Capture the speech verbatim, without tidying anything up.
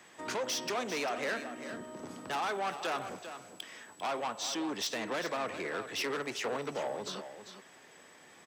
Folks, join me out here. Now I want um, I want Sue to stand right about here because you're going to be throwing the balls.